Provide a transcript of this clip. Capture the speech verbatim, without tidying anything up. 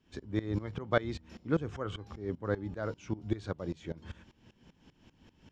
de nuestro país y los esfuerzos eh, por evitar su desaparición.